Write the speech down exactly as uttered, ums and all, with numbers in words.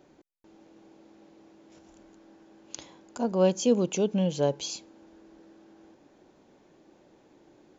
как войти в учетную запись